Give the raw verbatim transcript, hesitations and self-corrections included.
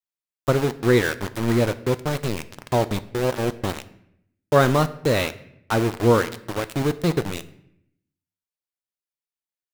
But it was greater when Henrietta took my hand and called me poor old Bunny, for I must say I was worried for what she would think of me.